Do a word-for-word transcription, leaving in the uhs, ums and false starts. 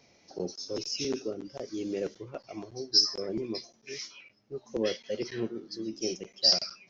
Polisi y'u Rwanda yemera guha amahugurwa abanyamakuru y'uko batara inkuru z'ubugenzacyaha